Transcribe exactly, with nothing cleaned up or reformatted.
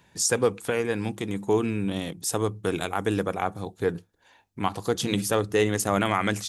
السبب فعلا ممكن يكون بسبب الالعاب اللي بلعبها وكده. ما اعتقدش ان في سبب تاني مثلا، وانا ما عملتش